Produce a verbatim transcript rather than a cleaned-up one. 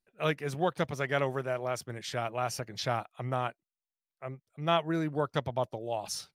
like as worked up as I got over that last minute shot, last second shot, I'm not, I'm, I'm not really worked up about the loss.